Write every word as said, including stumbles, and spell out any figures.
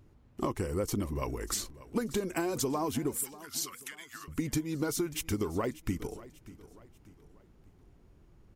Okay, that's enough about Wix. LinkedIn Ads allows you to focus on getting your B two B message to the right people.